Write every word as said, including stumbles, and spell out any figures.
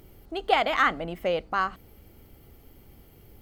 นี่แกได้อ่านเมนิเฟสปะ